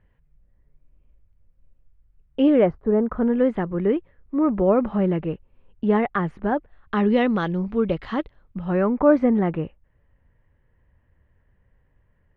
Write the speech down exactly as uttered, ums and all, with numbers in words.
এই ৰেষ্টুৰেণ্টখনলৈ যাবলৈ মোৰ বৰ ভয় লাগে। ইয়াৰ আচবাব আৰু ইয়াৰ মানুহবোৰ দেখাত ভয়ংকৰ যেন লাগে।